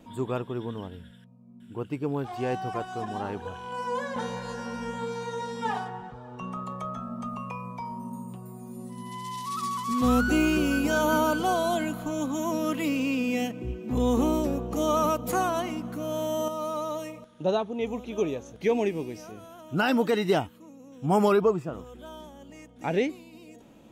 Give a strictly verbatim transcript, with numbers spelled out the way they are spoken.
যোগাৰ কৰিব নোৱাৰিম গতিকে মই জীয়াই থকাতকৈ মৰাই ভাল নদীয়ালৰ খুহুৰিয়ে বহু কথাই কয় দাদা আপুনি এইবোৰ কি কৰি আছে কিয় মৰিব গৈছে নাই মোক এৰি দিয়া মই মৰিব বিচাৰো আৰে